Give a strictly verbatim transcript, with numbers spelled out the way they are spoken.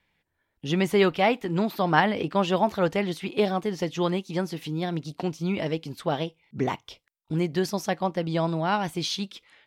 Je m'essaye au kite, non sans mal, et quand je rentre à l'hôtel, je suis éreintée de cette journée qui vient de se finir, mais qui continue avec une soirée black. On est deux cent cinquante habillés en noir, assez chic,